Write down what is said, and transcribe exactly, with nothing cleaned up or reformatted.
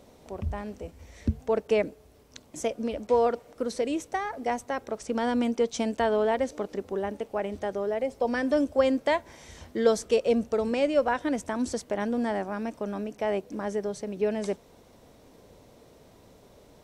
importante, porque se, por crucerista gasta aproximadamente ochenta dólares, por tripulante cuarenta dólares, tomando en cuenta los que en promedio bajan. Estamos esperando una derrama económica de más de doce millones de